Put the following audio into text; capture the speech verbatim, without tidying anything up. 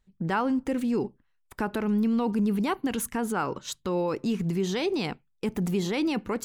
дал интервью, в котором немного невнятно рассказал, что их движение – это движение против